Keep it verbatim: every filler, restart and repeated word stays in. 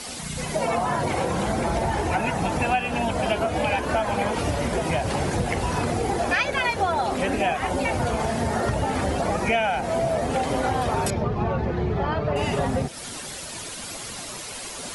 আমি ধরতে পারিনি মূর্তিটা, তোমার একটা মনে হচ্ছে